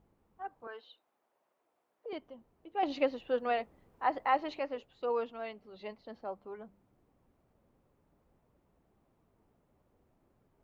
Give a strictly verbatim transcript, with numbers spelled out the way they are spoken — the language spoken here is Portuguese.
Ah, pois. Podia ter. E tu achas que essas pessoas não eram. ach- Achas que essas pessoas não eram inteligentes nessa altura?